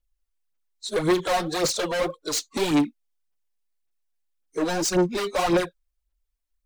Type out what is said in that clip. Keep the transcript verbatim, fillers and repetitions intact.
So if we talk just about speed, you can simply call it